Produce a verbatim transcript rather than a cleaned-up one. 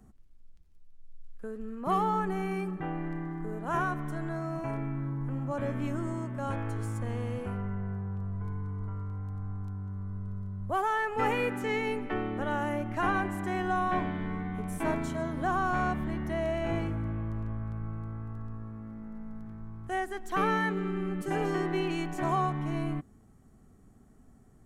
Good morning, good afternoon, and what have you got to say? Well, I'm waiting, but I can't stay long. It's such a lovely day. There's a time to be talking.